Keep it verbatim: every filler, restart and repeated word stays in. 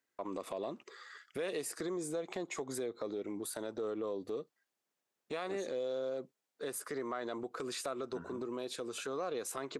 falan. Ve eskrim izlerken çok zevk alıyorum. Bu sene de öyle oldu. Yani e, eskrim aynen bu kılıçlarla dokundurmaya çalışıyorlar ya, sanki